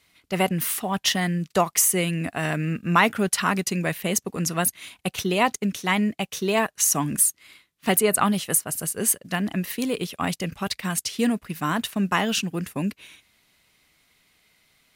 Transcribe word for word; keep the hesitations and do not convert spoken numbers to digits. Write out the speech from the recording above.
Da werden four chan, Doxing, ähm, Micro-Targeting bei Facebook und sowas erklärt in kleinen Erklärsongs. Falls ihr jetzt auch nicht wisst, was das ist, dann empfehle ich euch den Podcast Hier nur privat vom Bayerischen Rundfunk.